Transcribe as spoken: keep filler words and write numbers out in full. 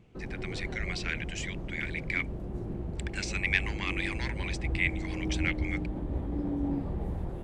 Sitten tämmöisiä kylmän säilytysjuttuja, eli tässä nimenomaan ihan normaalistikin juhannuksena, kun me